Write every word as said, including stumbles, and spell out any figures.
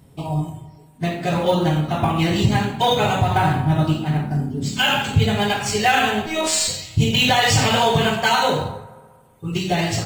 nagkaroon ng kapangyarihan o karapatan na maging anak ng Diyos. At ipinanganak sila ng Diyos hindi dahil sa kalooban ng tao, kundi dahil sa